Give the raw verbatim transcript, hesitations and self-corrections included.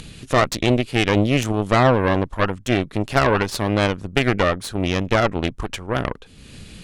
thought to indicate unusual valor on the part of Duke and cowardice on that of the bigger dogs whom he undoubtedly put to rout.